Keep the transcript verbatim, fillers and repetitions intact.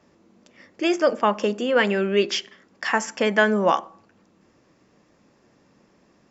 please look for Katie when you reach Cuscaden Walk